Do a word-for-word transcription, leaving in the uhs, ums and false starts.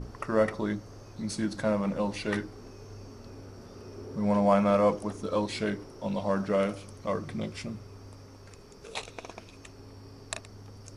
correctly. You can see it's kind of an L shape. We want to line that up with the L shape on the hard drive, our connection.